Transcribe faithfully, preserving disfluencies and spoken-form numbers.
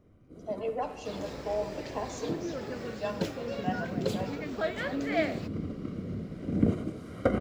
An eruption that formed the castles.